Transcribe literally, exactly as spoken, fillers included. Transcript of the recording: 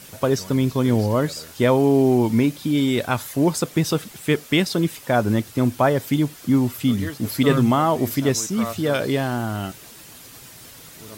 aparece também em Clone Wars, que é o meio que a força personificada, né? Que tem um pai, a filha e o filho. O filho é do mal, o filho é Sith e a, e a,